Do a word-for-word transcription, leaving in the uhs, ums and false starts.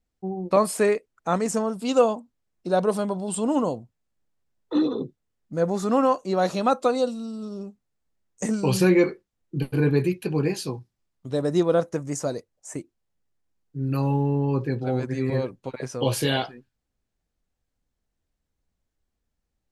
Uh, Entonces, a mí se me olvidó y la profe me puso un uno. Me puso un uno y bajé más todavía el, O sea el... que repetiste por eso. Repetí por artes visuales. Sí, No te puedo repetí creer. por, por eso. O sea, Sí.